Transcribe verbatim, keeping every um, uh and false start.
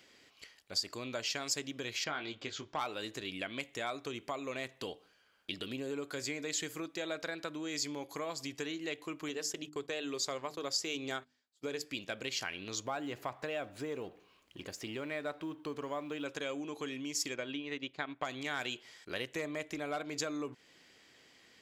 La seconda chance è di Bresciani, che su palla di Triglia mette alto di pallonetto. Il dominio delle occasioni dà i suoi frutti alla trentaduesimo, cross di Triglia e colpo di testa di Cotello salvato da Segna. Sulla respinta Bresciani non sbaglia e fa tre a zero. Il Castiglione è da tutto, trovando il tre a uno con il missile dal limite di Campagnari. La rete mette in allarme giallo.